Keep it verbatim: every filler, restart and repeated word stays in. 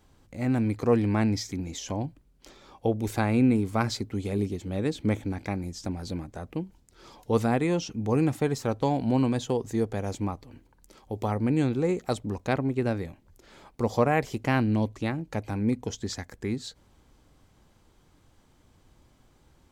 ένα μικρό λιμάνι στην Ισό, όπου θα είναι η βάση του για λίγες μέρες μέχρι να κάνει έτσι τα μαζέματά του. Ο Δάριος μπορεί να φέρει στρατό μόνο μέσω δύο περασμάτων. Ο Παρμενίων λέει ας μπλοκάρουμε και τα δύο. Προχωρά αρχικά νότια κατά μήκος της ακτής,